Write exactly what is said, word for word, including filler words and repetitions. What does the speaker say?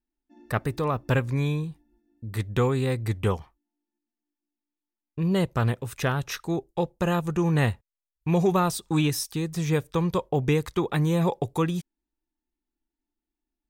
Kapitola první. Kdo je kdo? Ne, pane ovčáčku, opravdu ne. Mohu vás ujistit, že v tomto objektu ani jeho okolí